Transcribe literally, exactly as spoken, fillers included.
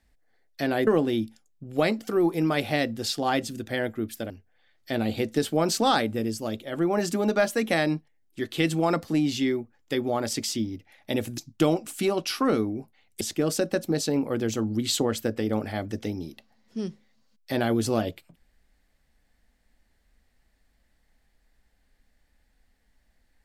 And I literally went through in my head the slides of the parent groups that I'm, and I hit this one slide that is like, everyone is doing the best they can. Your kids want to please you. They want to succeed. And if it don't feel true, a skill set that's missing, or there's a resource that they don't have that they need. Hmm. And I was like,